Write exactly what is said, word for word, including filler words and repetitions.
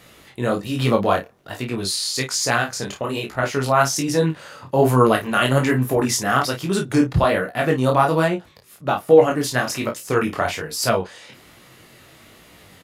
You know, he gave up, what, I think it was six sacks and twenty-eight pressures last season over, like, nine hundred forty snaps. Like, he was a good player. Evan Neal, by the way, about four hundred snaps, gave up thirty pressures. So